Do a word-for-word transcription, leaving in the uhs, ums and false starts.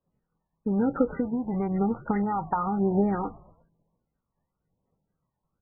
Une autre tribu du même nom sans lien apparent vivait en